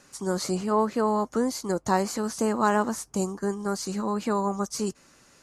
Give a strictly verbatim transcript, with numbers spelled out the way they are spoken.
その指標表を分子の対称性を表す点群の指標表を用い